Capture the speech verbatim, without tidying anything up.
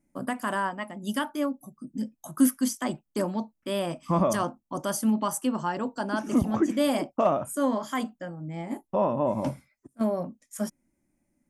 だから、なんか苦手を克克服したいって思って、じゃはあ私もバスケ部入ろうかなっあ、てす気持ごい。ちで、はそう、入ったのね。あ、はあ、はあ、はあ。そう、そ